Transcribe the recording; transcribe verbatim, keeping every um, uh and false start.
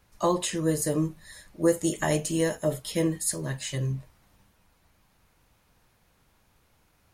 altruism with the idea of kin selection.